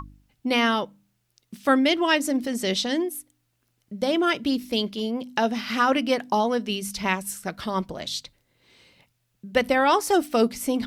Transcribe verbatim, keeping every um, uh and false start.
Now, for midwives and physicians, they might be thinking of how to get all of these tasks accomplished. But they're also focusing